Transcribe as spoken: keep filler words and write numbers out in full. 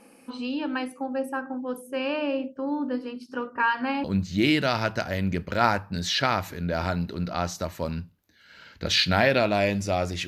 dia, mas conversar com você e tudo, a gente trocar, né? Und jeder hatte ein gebratenes Schaf in der Hand und aß davon. Das Schneiderlein sah sich